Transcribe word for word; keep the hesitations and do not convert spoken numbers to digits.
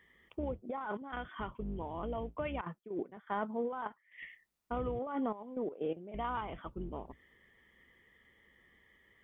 พูดยากมากค่ะคุณหมอ เราก็อยากอยู่นะคะ เพราะว่าเรารู้ว่าน้องอยู่เองไม่ได้ค่ะคุณหมอ